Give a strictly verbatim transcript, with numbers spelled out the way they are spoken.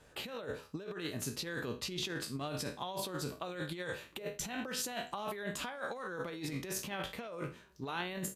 killer Liberty and Satirical t-shirts, mugs, and all sorts of other gear. Get ten percent off your entire order by using discount code LIONS